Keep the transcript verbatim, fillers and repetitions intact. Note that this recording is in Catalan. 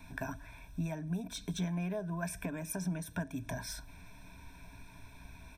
i al mig genera dues cabesses més petites.